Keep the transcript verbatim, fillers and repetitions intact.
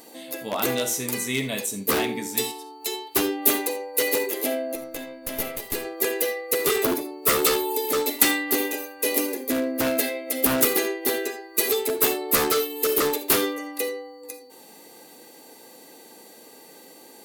woanders hinsehen als in dein Gesicht.